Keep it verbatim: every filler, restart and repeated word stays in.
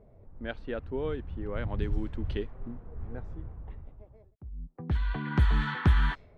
Merci à toi et puis ouais, rendez-vous au Touquet. Merci.